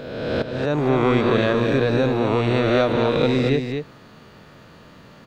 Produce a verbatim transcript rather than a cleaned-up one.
रंजन गोगोई को न्यायमूर्ति रंजन गोगोई हैं, ये आप नोट कर लीजिए।